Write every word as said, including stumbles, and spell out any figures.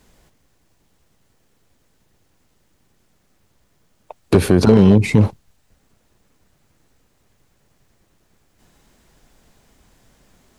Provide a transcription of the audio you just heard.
Perfeitamente.